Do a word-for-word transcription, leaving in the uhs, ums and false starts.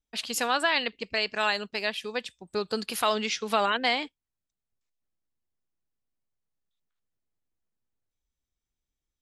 Acho que isso é um azar, né? Porque pra ir pra lá e não pegar chuva, tipo, pelo tanto que falam de chuva lá, né?